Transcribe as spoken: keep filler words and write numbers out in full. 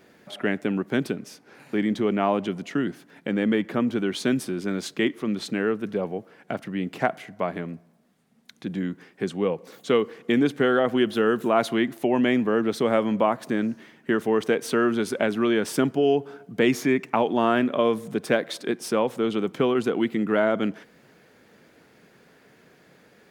grant them repentance, leading to a knowledge of the truth, and they may come to their senses and escape from the snare of the devil after being captured by him to do his will. So in this paragraph we observed last week, four main verbs. I still have them boxed in here for us that serves as, as really a simple, basic outline of the text itself. Those are the pillars that we can grab and